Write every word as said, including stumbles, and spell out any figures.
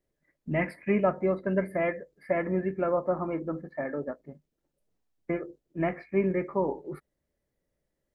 Next reel आती है, उसके अंदर सैड सैड म्यूजिक लगा होता है, हम एकदम से सैड हो जाते हैं। फिर नेक्स्ट रील देखो,